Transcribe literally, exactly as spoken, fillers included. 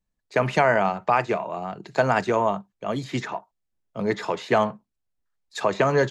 姜片儿啊、八角啊、干辣椒啊，然后一起炒，然后给炒香。炒香这